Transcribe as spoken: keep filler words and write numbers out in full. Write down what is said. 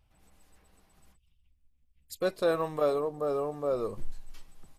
Aspetta che non vedo, non vedo, non vedo.